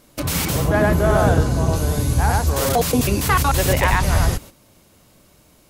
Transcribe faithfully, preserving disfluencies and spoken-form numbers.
What that does on the asteroid, the asteroid